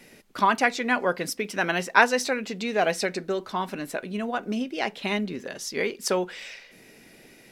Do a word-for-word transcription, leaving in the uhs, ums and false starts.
contact your network and speak to them. And as, as I started to do that, I started to build confidence that, you know what, maybe I can do this, right? So